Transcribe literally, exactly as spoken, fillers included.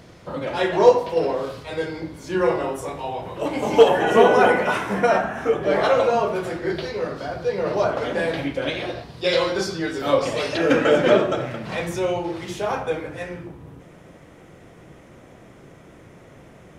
Okay. I wrote four, and then zero notes on all of them. So like, like, I don't know if that's a good thing or a bad thing or what. But then, have you done it yet? Yeah, oh, this was years ago. Okay. Like years ago. And so we shot them, and